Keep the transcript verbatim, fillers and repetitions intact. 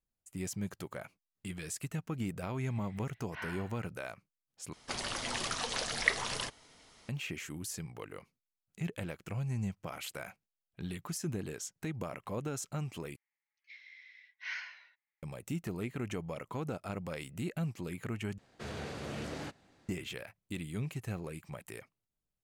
Ties mygtuką. Įveskite pageidaujamą vartotojo vardą. Ant šešių simbolių. Ir elektroninį paštą. Likusi dalis tai barkodas ant laikrodžio. Matyti laikrodžio barkodą arba I D ant laikrodžio dėžę ir junkite laikmatį.